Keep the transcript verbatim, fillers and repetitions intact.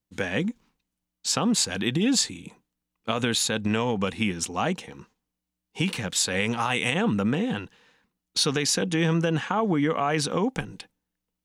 Beg? Some said it is he. Others said no, but he is like him. He kept saying, I am the man. So they said to him, Then how were your eyes opened?